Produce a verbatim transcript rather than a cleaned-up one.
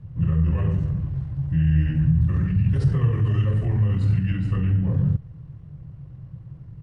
gran debate. Eh, ¿Reivindicaste la verdadera forma de escribir esta lengua?